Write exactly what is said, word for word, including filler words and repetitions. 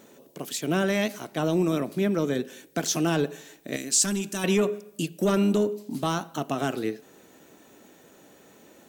profesionales, a cada uno de los miembros del personal eh, sanitario y cuándo va a pagarles.